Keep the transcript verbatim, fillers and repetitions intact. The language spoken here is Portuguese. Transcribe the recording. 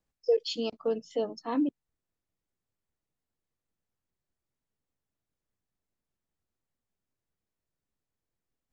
se eu tinha condição, sabe?